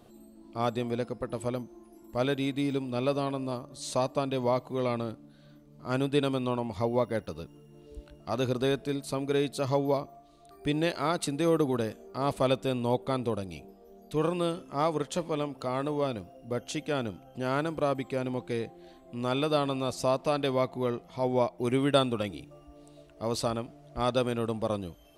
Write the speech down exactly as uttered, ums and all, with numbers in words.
ആദ്യം വിലക്കപ്പെട്ട ഫലം പല രീതിയിലും നല്ലതാണെന്ന സാത്താൻ്റെ വാക്കുകളാണ് അനുദിനമെന്നോണം ഹവ്വ കേട്ടത്. അത് ഹൃദയത്തിൽ സംഗ്രഹിച്ച ഹവ്വ പിന്നെ ആ ചിന്തയോടുകൂടെ ആ ഫലത്തെ നോക്കാൻ തുടങ്ങി. തുടർന്ന് ആ വൃക്ഷഫലം കാണുവാനും ഭക്ഷിക്കാനും ജ്ഞാനം പ്രാപിക്കാനുമൊക്കെ നല്ലതാണെന്ന സാത്താൻ്റെ വാക്കുകൾ ഹവ്വ ഉരുവിടാൻ തുടങ്ങി. അവസാനം ആദാമിനോടും പറഞ്ഞു,